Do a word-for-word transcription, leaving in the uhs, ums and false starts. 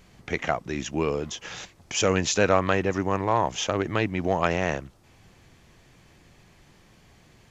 pick up these words. So instead I made everyone laugh. So it made me what I am.